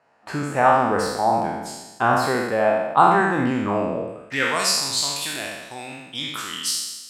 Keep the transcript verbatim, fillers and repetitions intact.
two thousand respondents answered that under the new normal, their rice consumption at home increased.